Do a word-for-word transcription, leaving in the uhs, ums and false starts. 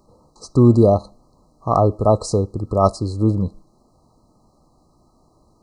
štúdiách a aj praxe pri práci s ľuďmi.